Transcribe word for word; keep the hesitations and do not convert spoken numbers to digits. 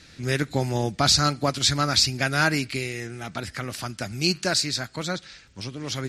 ver cómo pasan cuatro semanas sin ganar y que aparezcan los fantasmitas y esas cosas. Vosotros lo sabéis